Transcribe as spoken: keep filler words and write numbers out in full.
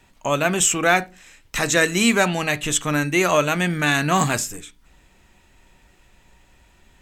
عالم صورت تجلی و منعکس کننده عالم معنا هستش.